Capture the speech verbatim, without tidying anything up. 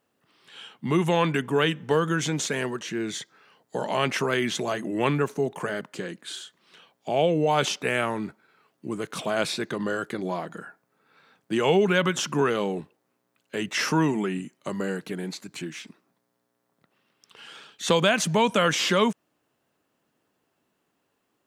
Move on to great burgers and sandwiches or entrees like wonderful crab cakes, all washed down with a classic American lager. The Old Ebbitt's Grill, a truly American institution. So that's both our show